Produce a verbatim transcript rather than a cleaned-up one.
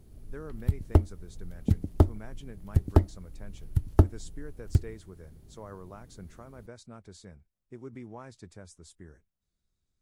There are many things of this dimension, to imagine it might bring some attention, with a spirit that stays within, so I relax and try my best not to sin. It would be wise to test the spirit.